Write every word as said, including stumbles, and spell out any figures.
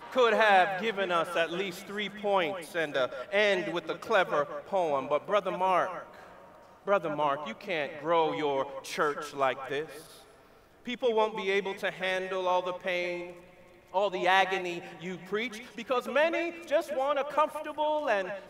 could have given us at least three points and uh, end with a clever poem. But Brother Mark, Brother Mark, you can't grow your church like this. People won't be able to handle all the pain, all the agony you preach, because many just want a comfortable and